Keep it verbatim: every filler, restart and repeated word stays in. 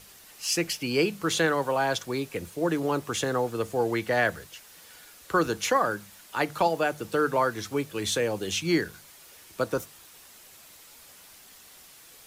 sixty-eight percent over last week and forty-one percent over the four-week average. Per the chart, I'd call that the third largest weekly sale this year. But the